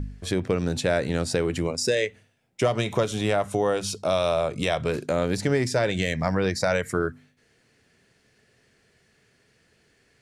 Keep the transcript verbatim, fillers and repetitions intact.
So we'll put them in the chat, you know, say what you want to say. Drop any questions you have for us. Uh, yeah, but uh, it's going to be an exciting game. I'm really excited for